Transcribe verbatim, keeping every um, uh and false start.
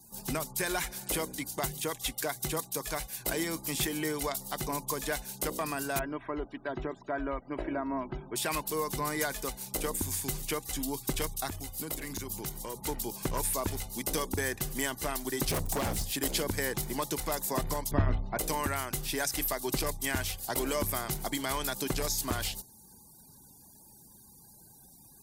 Nutella, chop tikpa, chop chica, chop toka. Aye o kin shelewa, akon koja. Chop amala, no follow Peter, chop scallop, no filamon. Oshama pe wagon yato. Chop fufu, chop tuwo, chop akpu. No drink zobo, or bobo, or fabo. We top bed, me and Pam, we dey chop crabs. She dey chop head, the motor park for a compound. I turn round, she ask if I go chop nyash. I go love am, I be my own, I to just smash.